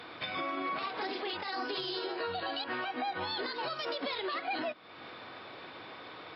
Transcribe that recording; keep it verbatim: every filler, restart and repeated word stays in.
Ecco di quei tarocchi! Ma come ti permetti?